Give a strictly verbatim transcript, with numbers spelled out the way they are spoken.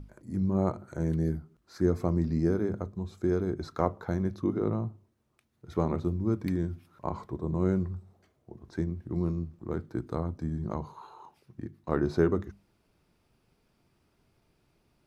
immer eine sehr familiäre Atmosphäre. Es gab keine Zuhörer. Es waren also nur die acht oder neun oder zehn jungen Leute da, die auch alle selber gespielt haben.